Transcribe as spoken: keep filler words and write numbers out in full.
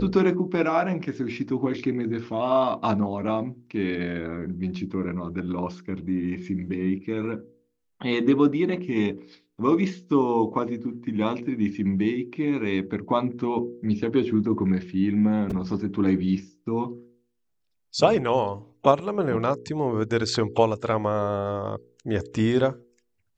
Tutto recuperare, anche se è uscito qualche mese fa, Anora, che è il vincitore, no, dell'Oscar di Sim Baker. E devo dire che avevo visto quasi tutti gli altri di Sim Baker e per quanto mi sia piaciuto come film, non so se tu l'hai visto. Sai, no, parlamene un attimo, vedere se un po' la trama mi attira.